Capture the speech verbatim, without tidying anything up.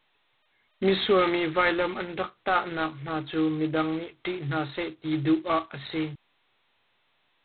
Misualmi vailam an rak tahnak hna cu midang nih ṭih hna seh ti duh ah a si.